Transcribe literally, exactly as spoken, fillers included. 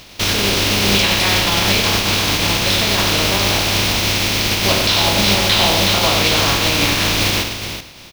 คือมีอาการนอนไม่หลับนอนไม่ค่อยหลับแล้วก็แบบปวดท้องปวดท้องตลอดเวลาอะไรเงี้ยค่ะ